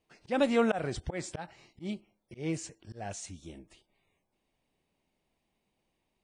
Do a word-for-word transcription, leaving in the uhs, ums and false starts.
Ya me dieron la respuesta y es la siguiente.